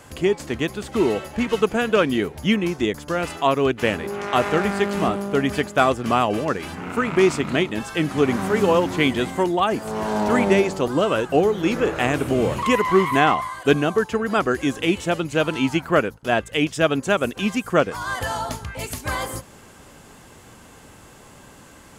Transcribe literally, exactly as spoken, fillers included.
Kids to get to school, people depend on you. You need the Express Auto Advantage. A thirty-six month, thirty-six thousand mile warranty. Free basic maintenance, including free oil changes for life. Three days to love it or leave it, and more. Get approved now. The number to remember is eight seven seven Easy Credit. That's eight seven seven Easy Credit.